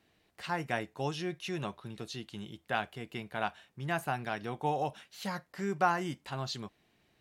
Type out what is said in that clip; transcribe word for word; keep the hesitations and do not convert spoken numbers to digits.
海外ごじゅうきゅうの国と地域に行った経験から皆さんが旅行をひゃくばい楽しむ